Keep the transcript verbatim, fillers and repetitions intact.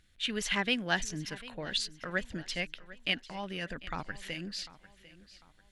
She was having lessons, of course, arithmetic and all the other proper things.